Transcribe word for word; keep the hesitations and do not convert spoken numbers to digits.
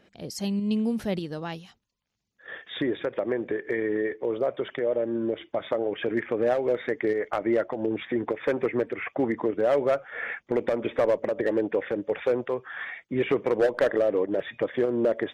eh, sen ningún ferido, vaya. Sí, exactamente. Eh, os datos que ahora nos pasan ao servizo de augas é que había como uns cincocentos metros cúbicos de auga, por lo tanto estaba prácticamente ao cen por cento, e iso provoca, claro, na situación na que